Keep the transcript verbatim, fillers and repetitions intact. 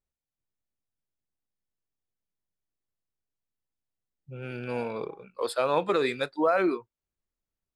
No, o sea, no, pero dime tú algo.